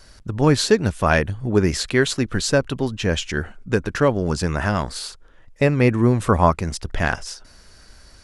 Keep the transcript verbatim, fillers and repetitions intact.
The boy signified with a scarcely perceptible gesture that the trouble was in the house, and made room for Hawkins to pass.